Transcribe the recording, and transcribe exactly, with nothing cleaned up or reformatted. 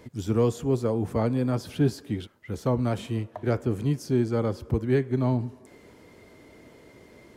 wzrosło zaufanie nas wszystkich, że są nasi ratownicy, zaraz podbiegną.